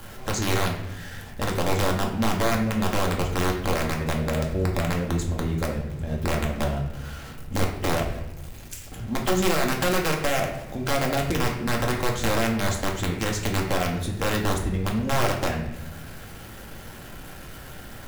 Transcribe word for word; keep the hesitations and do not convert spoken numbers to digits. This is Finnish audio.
Tosiaan, eli tosiaan mä vain mun toinen, koska juttuja, mitä me puhutaan, niin Visma Viikarin meidän työnantajan juttuja. Mutta tosiaan, tällä kertaa, kun käydään läpi näitä rikoksia ja rangaistuksia, keskitytään nyt sitten erityisesti niin nuorten